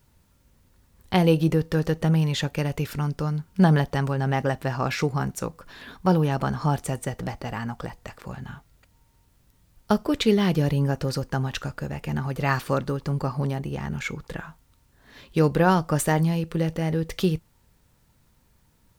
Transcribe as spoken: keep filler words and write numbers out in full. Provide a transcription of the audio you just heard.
Elég időt töltöttem én is a keleti fronton, nem lettem volna meglepve, ha a suhancok valójában harcedzett veteránok lettek volna. A kocsi lágyan ringatozott a macskaköveken, ahogy ráfordultunk a Hunyadi János útra. Jobbra a kaszárnya épülete előtt két